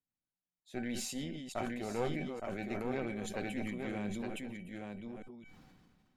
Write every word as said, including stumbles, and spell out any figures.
Celui-ci, archéologue, avait découvert une statue du dieu hindou.